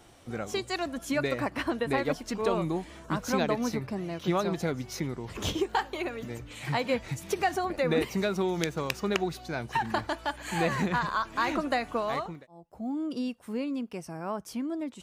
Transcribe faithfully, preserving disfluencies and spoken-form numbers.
실제로도 지역도 네. 가까운데 네, 살고 옆집 싶고. 정도? 아, 위층, 그럼 아래층. 너무 좋겠네요. 기왕이면 제가 위층으로. 기왕이면 위층. 네. 아, 이게 층간소음 때문에? 네, 층간소음에서 손해보고 싶진 않거든요. 네. 아, 아, 알콩달콩. 알콩달콩. 어, 공이구일 님께서요. 질문을 주셨어요.